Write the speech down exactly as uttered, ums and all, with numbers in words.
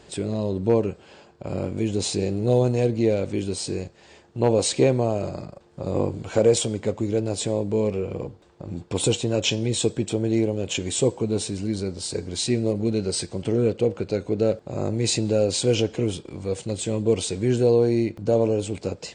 Национален одбор вижда се нова енергија, вижда се нова схема, харесува ми како игра национален одбор, по същи начин ми се опитваме да играме, значи високо да се излиза, да се агресивно буде, да се контролира топка, така да а, мислим да свежа крв в национален одбор се виждало и давало резултати.